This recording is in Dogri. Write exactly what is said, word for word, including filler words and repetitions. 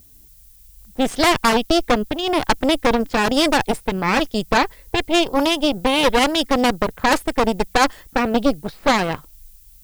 जिसलै आई टी कंपनी ने अपने कर्मचारियों का इस्तेमाल किया ते फिर उनेंगी बेरहमी कन्नै बर्खास्त करी दिता तां मिगी गुस्सा आया।